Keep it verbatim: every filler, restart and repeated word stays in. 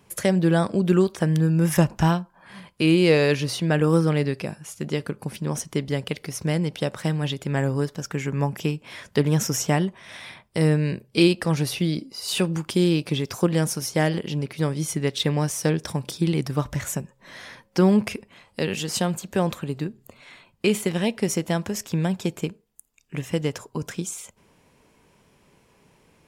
extrême de l'un ou de l'autre, ça ne me va pas. Et euh, je suis malheureuse dans les deux cas. C'est-à-dire que le confinement, c'était bien quelques semaines. Et puis après, moi, j'étais malheureuse parce que je manquais de lien social. Euh, et quand je suis surbookée et que j'ai trop de lien social, je n'ai qu'une envie, c'est d'être chez moi seule, tranquille et de voir personne. Donc, euh, je suis un petit peu entre les deux. Et c'est vrai que c'était un peu ce qui m'inquiétait, le fait d'être autrice.